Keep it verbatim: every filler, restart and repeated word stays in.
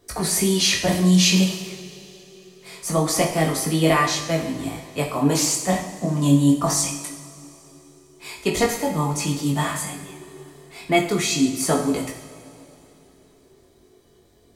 Zkusíš první švih. Svou sekeru svíráš pevně, jako mistr umění kosit. Ti před tebou cítí vázeň. Netuší, co bude